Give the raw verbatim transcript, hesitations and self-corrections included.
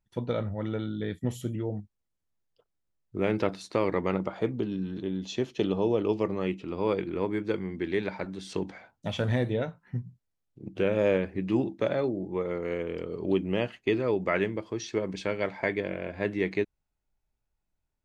تفضل انه ولا اللي في نص اليوم؟ لا انت هتستغرب، انا بحب ال- الشيفت اللي هو الاوفر نايت، اللي هو اللي هو بيبدأ من بالليل لحد الصبح. عشان هادي، ها؟ ده هدوء بقى و... ودماغ كده، وبعدين بخش بقى بشغل حاجة هادية كده.